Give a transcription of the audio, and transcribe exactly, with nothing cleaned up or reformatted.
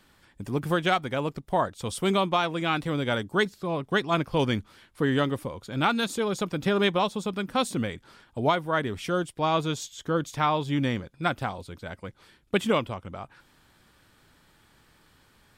If they're looking for a job, they got to look the part. So swing on by Leon Tailoring. They got a great, great line of clothing for your younger folks. And not necessarily something tailor-made, but also something custom-made. A wide variety of shirts, blouses, skirts, towels, you name it. Not towels exactly, but you know what I'm talking about.